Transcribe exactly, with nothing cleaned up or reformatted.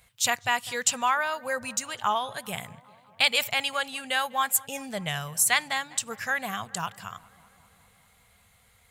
Check back here tomorrow where we do it all again. And if anyone you know wants in the know, send them to recur now dot com.